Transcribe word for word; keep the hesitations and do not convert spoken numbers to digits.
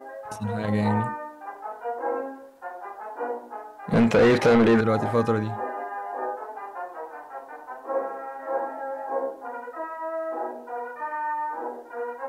أحسن حاجة يعني. انت ايه بتعمل ايه دلوقتي الفترة دي؟